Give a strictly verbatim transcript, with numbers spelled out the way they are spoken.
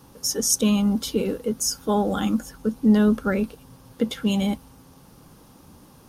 sustained to its full length with no break between it.